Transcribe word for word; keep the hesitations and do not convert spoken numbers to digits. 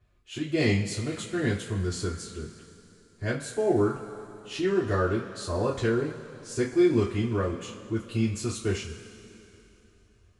She gained some experience from this incident. Henceforward, she regarded solitary, sickly-looking Roach with keen suspicion.